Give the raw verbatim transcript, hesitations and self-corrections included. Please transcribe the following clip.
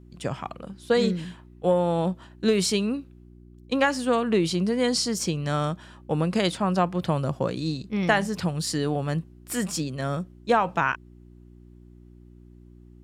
就好了。所以我旅行应该是说旅行这件事情呢，我们可以创造不同的回忆、嗯、但是同时我们自己呢要把